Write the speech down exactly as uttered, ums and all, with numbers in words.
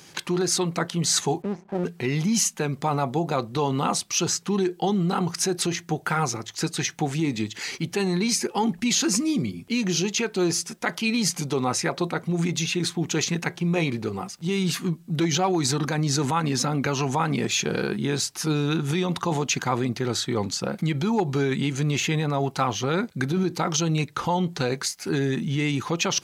które są takim swoistym listem Pana Boga do nas, przez który On nam chce coś pokazać, chce coś powiedzieć. I ten list On pisze z nimi. Ich życie to jest taki list do nas. Ja to tak mówię dzisiaj współcześnie, taki mail do nas. Jej dojrzałość, zorganizowanie, zaangażowanie się jest wyjątkowo ciekawe, interesujące. Nie byłoby jej wyniesienia na ołtarze, gdyby także nie kontekst jej chociaż